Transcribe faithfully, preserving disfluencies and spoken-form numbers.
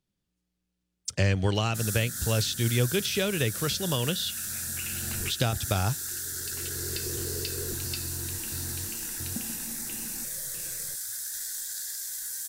And we're live in the Bank Plus studio. Good show today. Chris Lemonis stopped by.